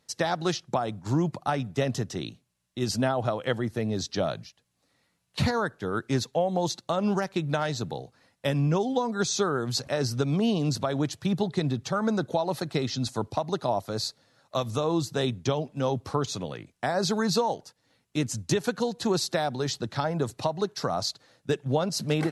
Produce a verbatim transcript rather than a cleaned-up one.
established by group identity is now how everything is judged. Character is almost unrecognizable and no longer serves as the means by which people can determine the qualifications for public office of those they don't know personally. As a result, it's difficult to establish the kind of public trust that once made it